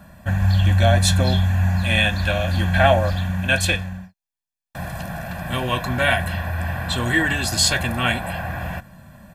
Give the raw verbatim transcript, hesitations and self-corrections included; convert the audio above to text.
your guide scope, and uh, your power, and that's it. Well, welcome back. So here it is, the second night.